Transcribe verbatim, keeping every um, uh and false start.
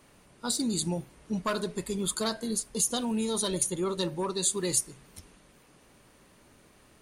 Asimismo, un par de pequeños cráteres están unidos al exterior del borde sureste.